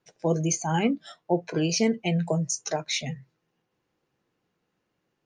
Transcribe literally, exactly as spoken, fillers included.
for design, operation and construction.